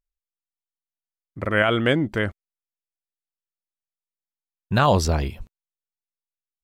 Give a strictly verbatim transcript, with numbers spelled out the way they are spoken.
Realmente. Naozaj.